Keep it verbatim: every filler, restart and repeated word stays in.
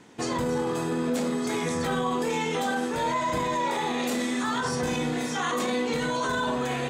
Please don't be afraid. I'll sleep beside you always.